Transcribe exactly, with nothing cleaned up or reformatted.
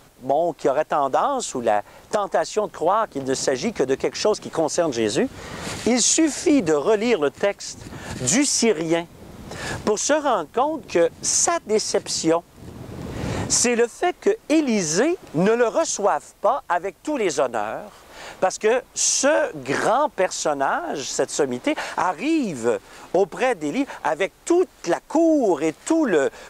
bon, qui aurait tendance ou la tentation de croire qu'il ne s'agit que de quelque chose qui concerne Jésus, il suffit de relire le texte du Syrien pour se rendre compte que sa déception, c'est le fait que Élisée ne le reçoive pas avec tous les honneurs, parce que ce grand personnage, cette sommité, arrive auprès d'Élie avec toute la cour et tout le,